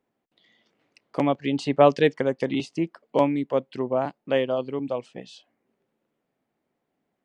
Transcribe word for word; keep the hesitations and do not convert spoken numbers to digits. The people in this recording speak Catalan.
Com a principal tret característic hom hi pot trobar l'aeròdrom d'Alfés.